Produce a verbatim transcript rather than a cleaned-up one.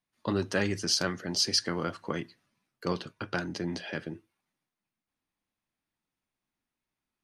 On the day of the San Francisco earthquake, God abandoned heaven.